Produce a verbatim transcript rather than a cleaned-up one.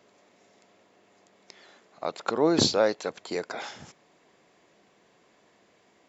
открой сайт аптека